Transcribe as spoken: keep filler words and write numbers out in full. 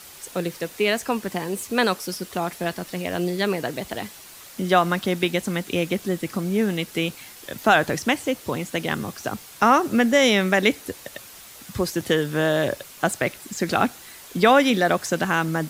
och lyfta upp deras kompetens, men också såklart för att attrahera nya medarbetare. Ja, man kan ju bygga som ett eget litet community företagsmässigt på Instagram också. Ja, men det är ju en väldigt positiv aspekt såklart. Jag gillar också det här med